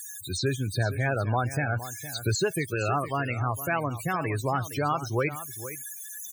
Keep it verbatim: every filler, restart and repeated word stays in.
Decisions have had on Montana, specifically outlining how Fallon County has lost jobs, wage